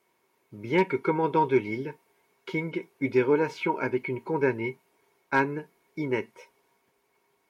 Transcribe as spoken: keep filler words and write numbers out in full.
Bien que commandant de l'île, King eut des relations avec une condamnée, Anne Inett.